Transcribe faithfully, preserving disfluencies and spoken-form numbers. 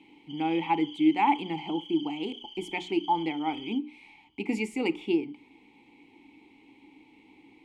know how to do that in a healthy way, especially on their own, because you're still a kid.